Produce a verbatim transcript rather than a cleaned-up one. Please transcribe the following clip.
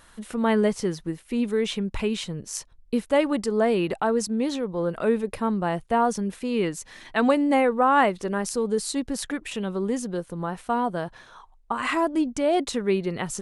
for my letters with feverish impatience. If they were delayed, I was miserable and overcome by a thousand fears, and when they arrived and I saw the superscription of Elizabeth or my father, I hardly dared to read in